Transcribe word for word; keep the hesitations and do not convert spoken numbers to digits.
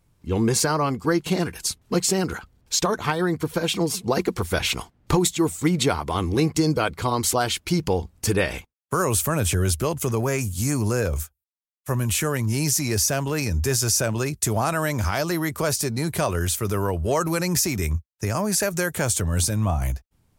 you'll miss out on great candidates like Sandra. Start hiring professionals like a professional. Post your free job on linkedin dot com slash people today. Burrow's furniture is built for the way you live. From ensuring easy assembly and disassembly to honoring highly requested new colors for their award-winning seating, they always have their customers in mind.